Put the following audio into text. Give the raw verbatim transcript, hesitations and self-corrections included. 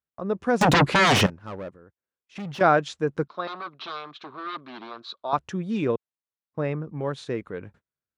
On the present occasion, however, she judged that the claim of James to her obedience ought to yield a claim more sacred.